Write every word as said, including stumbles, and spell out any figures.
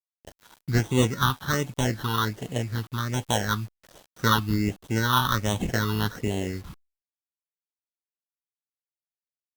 This was upheld by God in his manifold, the law of the stereo series.